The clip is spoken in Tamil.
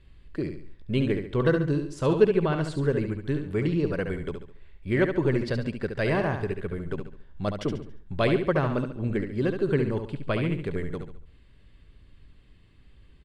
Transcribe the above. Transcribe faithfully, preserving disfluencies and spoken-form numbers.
க்கு நீங்கள் தொடர்ந்து சௌகரியமான சூழலை விட்டு வெளியே வர வேண்டும், இழப்புகளை சந்திக்க தயாராக இருக்க வேண்டும் மற்றும் பயப்படாமல் உங்கள் இலக்குகளை நோக்கி பயணிக்க வேண்டும்.